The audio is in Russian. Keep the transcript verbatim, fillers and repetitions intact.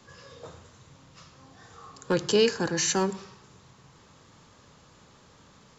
окей хорошо